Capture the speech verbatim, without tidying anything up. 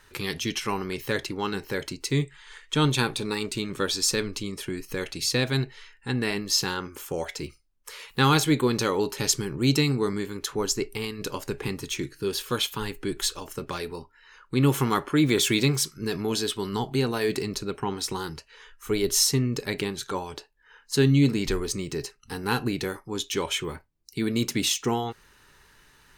Looking at Deuteronomy thirty-one and thirty-two, John chapter nineteen verses seventeen through thirty-seven, and then Psalm forty. Now, as we go into our Old Testament reading, we're moving towards the end of the Pentateuch, those first five books of the Bible. We know from our previous readings that Moses will not be allowed into the Promised Land, for he had sinned against God. So a new leader was needed, and that leader was Joshua. He would need to be strong